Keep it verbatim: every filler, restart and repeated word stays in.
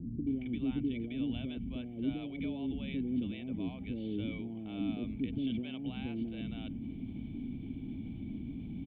Could be launching, it could be the eleventh, but uh, we go all the way until the end of August, so um, it's just been a blast, and uh,